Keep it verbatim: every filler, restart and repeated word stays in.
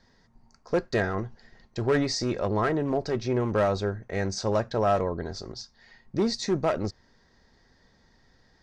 Click down to where you see Align in Multi-Genome Browser and Select Allowed Organisms. These two buttons